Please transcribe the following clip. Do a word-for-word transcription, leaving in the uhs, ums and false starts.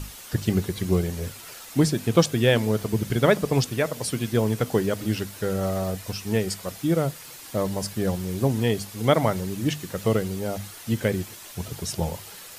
такими категориями мыслить. Не то, что я ему это буду передавать, потому что я-то, по сути дела, не такой. Я ближе к... Потому что у меня есть квартира в Москве, у меня, ну, у меня есть нормальные недвижки, которые меня якорит, вот это слово.